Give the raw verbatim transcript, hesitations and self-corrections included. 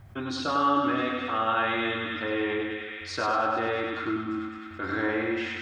Same kain pe sade ku reish